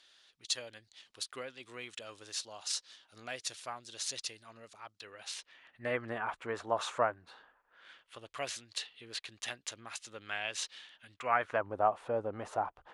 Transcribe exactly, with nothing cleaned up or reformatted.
returning, was greatly grieved over this loss, and later founded a city in honour of Abderus, naming it after his lost friend. For the present, he was content to master the mares and drive them without further mishap,